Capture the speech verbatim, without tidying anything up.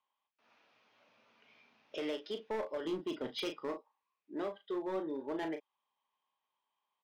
El equipo olímpico checo no obtuvo ninguna medalla.